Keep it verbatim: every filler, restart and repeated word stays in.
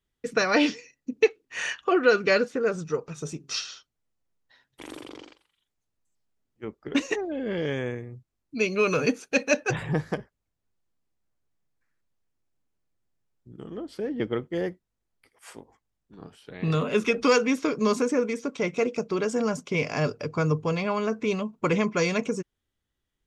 Estaba ahí por rasgarse las ropas así. Yo creo que... Ninguno dice. No lo sé, yo creo que... Fu, no sé. No, es que tú has visto, no sé si has visto que hay caricaturas en las que al- cuando ponen a un latino, por ejemplo, hay una que se